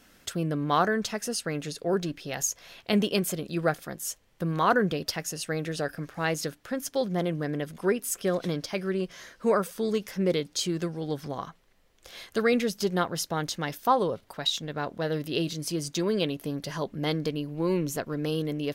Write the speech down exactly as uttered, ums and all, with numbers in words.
between the modern Texas Rangers, or D P S, and the incident you reference. The modern-day Texas Rangers are comprised of principled men and women of great skill and integrity who are fully committed to the rule of law. The Rangers did not respond to my follow-up question about whether the agency is doing anything to help mend any wounds that remain in the